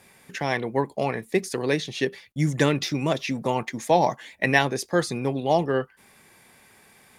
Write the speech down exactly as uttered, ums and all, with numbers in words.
trying to work on and fix the relationship, you've done too much, you've gone too far. And now this person no longer